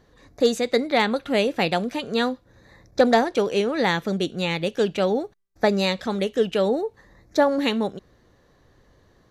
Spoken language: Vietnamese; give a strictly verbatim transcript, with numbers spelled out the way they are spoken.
thì sẽ tính ra mức thuế phải đóng khác nhau. Trong đó chủ yếu là phân biệt nhà để cư trú và nhà không để cư trú. Trong hạng mục